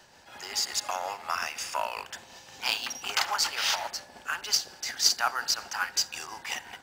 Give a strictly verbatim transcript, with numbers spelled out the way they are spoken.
This is all my fault. Hey, it wasn't your fault. I'm just too stubborn sometimes. You can